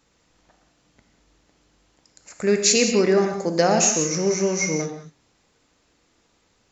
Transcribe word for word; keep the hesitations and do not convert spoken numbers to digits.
включи буренку дашу жу жу жу